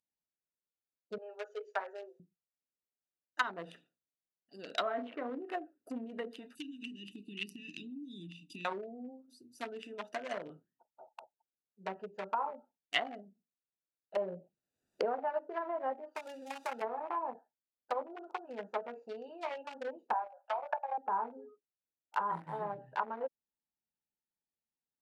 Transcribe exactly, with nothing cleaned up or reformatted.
Que nem vocês faz aí. Ah, mas eu acho que a única comida típica, na verdade, que eu conheço é um lanche, que é o sanduíche de mortadela. Daqui de São Paulo? É. É. Eu achava que, na verdade, o sanduíche de mortadela era... todo mundo comia, só que aqui é em uma grande casa. Só no café da tarde, a, a, a maioria